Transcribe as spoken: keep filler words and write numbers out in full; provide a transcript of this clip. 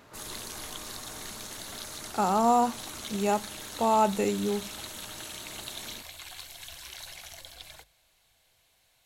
А, я падаю.